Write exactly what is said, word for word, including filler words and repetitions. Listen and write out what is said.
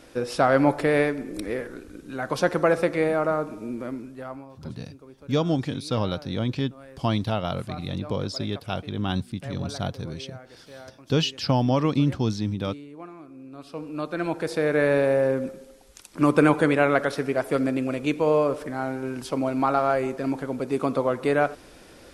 یا ممکن سه حالته، یا اینکه پایین‌تر قرار بگیری، یعنی باعث یه تغییر منفی توی اون سطح بشه. داشت تراما رو این توضیح میداد. No tenemos que mirar la clasificación de ningún equipo, al final somos el Málaga y tenemos que competir contra cualquiera.